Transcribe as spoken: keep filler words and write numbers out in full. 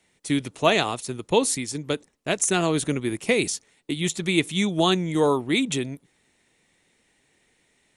to the playoffs and the postseason, but that's not always going to be the case. It used to be if you won your region,